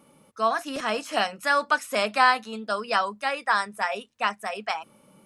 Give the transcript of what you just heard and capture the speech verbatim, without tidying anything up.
嗰次喺長洲北社街見到有雞蛋仔格仔餅